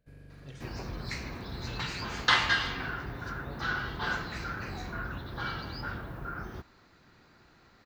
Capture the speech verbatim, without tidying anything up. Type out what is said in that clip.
Elle fait quoi?